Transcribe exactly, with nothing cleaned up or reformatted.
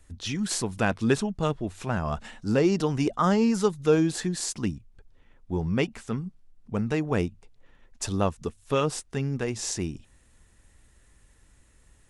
The juice of that little purple flower laid on the eyes of those who sleep will make them, when they wake, to love the first thing they see.